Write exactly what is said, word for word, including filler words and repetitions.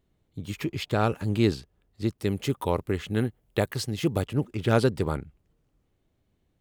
یہ چھ اشتعال انگیز ز تم چھ کارپوریشنن ٹیکس نش بچنُک اجازت دوان۔